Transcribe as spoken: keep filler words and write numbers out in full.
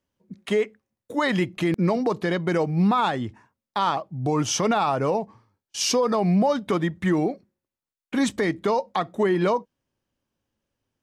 che quelli che non voterebbero mai a Bolsonaro sono molto di più rispetto a quello